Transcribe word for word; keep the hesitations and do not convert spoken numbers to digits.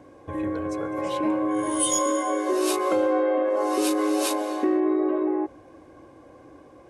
A few minutes with us. Sure.